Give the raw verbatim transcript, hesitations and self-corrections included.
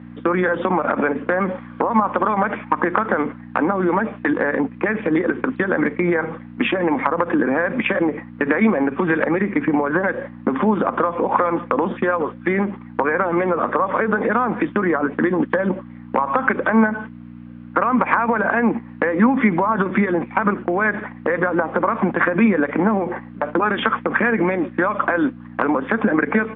سوريا ثم افغانستان، وهم اعتبروه ماتش حقيقه انه يمثل انتكاسه للاستراتيجيه الامريكيه بشان محاربه الارهاب، بشان تدعيم النفوذ الامريكي في موازنه نفوذ اطراف اخرى مثل روسيا والصين وغيرها من الاطراف، ايضا ايران في سوريا على سبيل المثال. واعتقد ان ترامب حاول ان يوفي بوعده في الانسحاب القوات باعتبارات انتخابيه، لكنه باعتباره شخص خارج من سياق المؤسسات الامريكيه